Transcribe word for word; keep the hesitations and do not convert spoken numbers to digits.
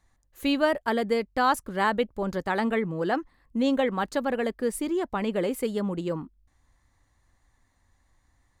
Fever அல்லது TaskRabbit போன்ற தளங்கள் மூலம் நீங்கள் மற்றவர்களுக்கு சிறிய பணிகளை செய்ய முடியும்.